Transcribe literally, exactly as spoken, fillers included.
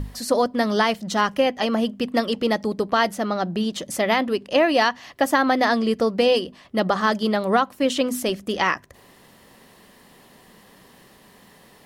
Susuot ng life jacket ay mahigpit ng ipinatutupad sa mga beach sa Randwick area kasama na ang Little Bay na bahagi ng Rock Fishing Safety Act.